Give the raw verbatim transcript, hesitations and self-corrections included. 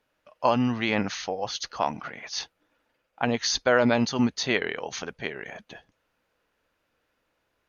unreinforced concrete, an experimental material for the period.